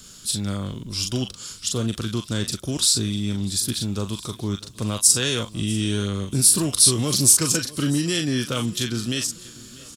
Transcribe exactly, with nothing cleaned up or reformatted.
ждут, что они придут на эти курсы и им действительно дадут какую-то панацею и инструкцию, можно сказать, к применению, и там через месяц